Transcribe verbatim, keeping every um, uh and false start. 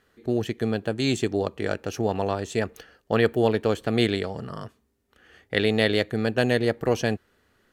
kuusikymmentäviisivuotiaita suomalaisia on jo puolitoista miljoonaa, eli neljäkymmentäneljä prosenttia.